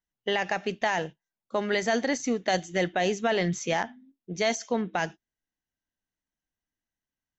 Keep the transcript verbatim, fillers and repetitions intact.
La capital, com les altres ciutats del País Valencià, ja és compacta.